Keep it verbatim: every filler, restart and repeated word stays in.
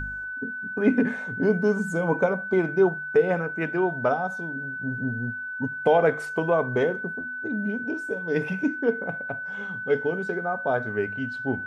Meu Deus do céu, o cara perdeu perna, perdeu o braço, o, o- o tórax todo aberto. Eu falei, meu Deus do céu, velho. Mas quando chega na parte, velho, que tipo.